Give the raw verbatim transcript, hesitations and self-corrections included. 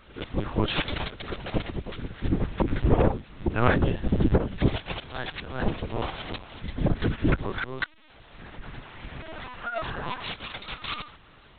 Не хочет. Давайте. Давайте, давайте. Вот. Вот, вот.